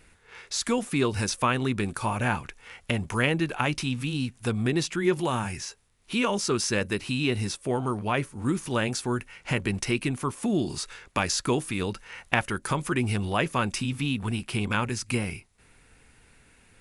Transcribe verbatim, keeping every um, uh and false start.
Scofield has finally been caught out and branded I T V the Ministry of Lies. He also said that he and his former wife Ruth Langsford had been taken for fools by Scofield after comforting him live on T V when he came out as gay.